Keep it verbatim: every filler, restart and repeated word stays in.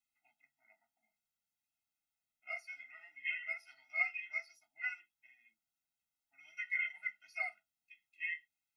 como otros programas como este. Gracias de nuevo, Miguel, gracias, Rodal, y gracias, Samuel. Eh, ¿Por dónde queremos empezar? ¿Qué, qué,